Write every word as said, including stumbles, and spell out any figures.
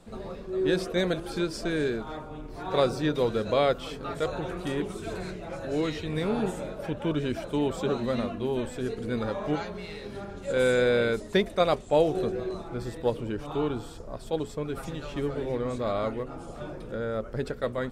Esse tema ele precisa ser trazido ao debate, até porque hoje nenhum futuro gestor, seja governador, seja presidente da República, é, tem que estar na pauta desses próximos gestores a solução definitiva para o problema da água, é, para a gente acabar